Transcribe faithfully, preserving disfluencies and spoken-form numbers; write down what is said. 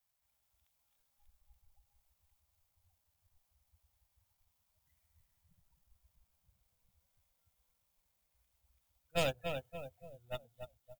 Good, good, good, good. Love it, love it, love it.